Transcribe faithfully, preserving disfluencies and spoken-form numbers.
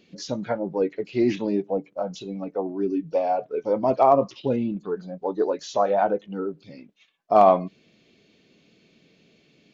some kind of like occasionally if like I'm sitting like a really bad if I'm like on a plane, for example, I'll get like sciatic nerve pain. Um,